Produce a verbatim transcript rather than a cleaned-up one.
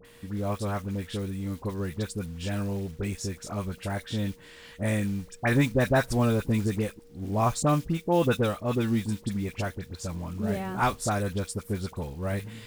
we also have to make sure that you incorporate just the general basics of attraction. And I think that that's one of the things that get lost on people, that there are other reasons to be attracted to someone, right? Yeah. Outside of just the physical, right?